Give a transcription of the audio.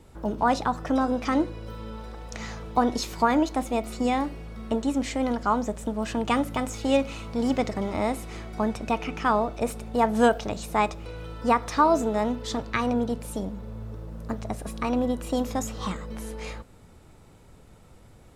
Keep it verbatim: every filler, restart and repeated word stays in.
um euch auch kümmern kann. Und ich freue mich, dass wir jetzt hier in diesem schönen Raum sitzen, wo schon ganz, ganz viel Liebe drin ist. Und der Kakao ist ja wirklich seit Jahrtausenden schon eine Medizin. Und es ist eine Medizin fürs Herz.